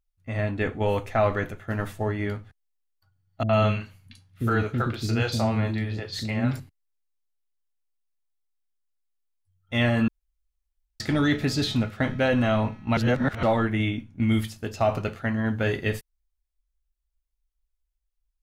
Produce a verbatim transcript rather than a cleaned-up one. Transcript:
and it will calibrate the printer for you. Um, for the purpose of this, all I'm going to do is hit scan. And it's going to reposition the print bed. Now, my printer has already moved to the top of the printer, but if